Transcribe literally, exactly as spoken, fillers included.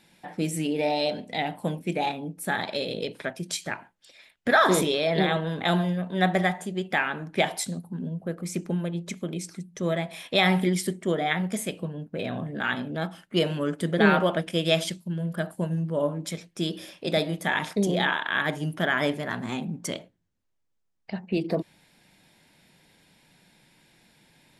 acquisire eh, confidenza e praticità. Però sì, Sì, è una, mm. un- è un- una bella attività, mi piacciono comunque questi pomeriggi con l'istruttore e anche l'istruttore, anche se comunque è online, lui è molto bravo Mm, perché riesce comunque a coinvolgerti ed aiutarti mm, a- ad imparare veramente. capito.